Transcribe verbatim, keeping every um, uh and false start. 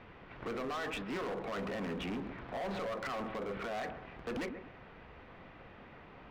with a large zero-point energy also account for the fact that